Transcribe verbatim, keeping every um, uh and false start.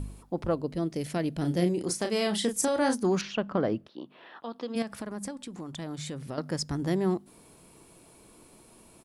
U progu piątej fali pandemii ustawiają się coraz dłuższe kolejki. O tym, jak farmaceuci włączają się w walkę z pandemią,